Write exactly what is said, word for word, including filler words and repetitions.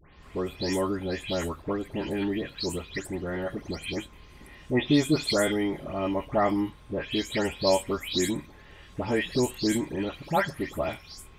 for the same organization I work for, the Canton Intermediate School District in Grand Rapids, Michigan. And she's describing um, a problem that she is trying to solve for a student, the high school student in a photography class.